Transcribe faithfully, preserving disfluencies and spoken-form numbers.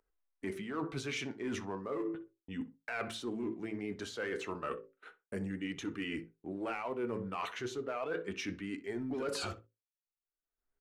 If your position is remote, you absolutely need to say it's remote. And you need to be loud and obnoxious about it. It should be in the... Let's,